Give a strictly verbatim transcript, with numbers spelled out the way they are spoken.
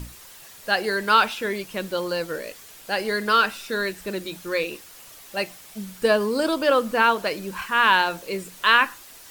that you're not sure you can deliver it, that you're not sure it's going to be great. Like, the little bit of doubt that you have is act